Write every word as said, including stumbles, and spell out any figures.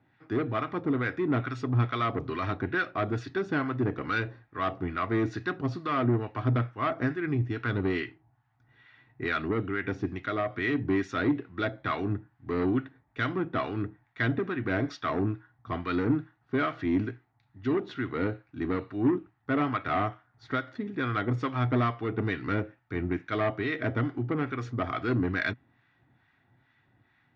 තේ බරපතලව ඇති නගර සභා කලාප දොළහකට අද සිට සෑම දිනකම රාත්‍රී නවය සිට පසුදා අලුයම පහ දක්වා ඇඳිරි නීතිය පැනවේ. ඒ අනුව ග්‍රේටර් සිඩ්නි කලාපයේ බේසයිඩ්, black town, බර්වුඩ්, කැම්බර් town, කැන්ටර්බරි banks town, කම්බර්ලන්ඩ්, ෆෙයාෆීල්ඩ්, ජෝර්ජ්ස් river, ලිවර්පූල්, පැරාමටා, ස්ට්‍රැත්ෆීල්ඩ් යන නගර සභා කලාප වලට මෙන්ම පෙන්රිත් කලාපයේ ඇතැම් උපනගර සඳහාද මෙම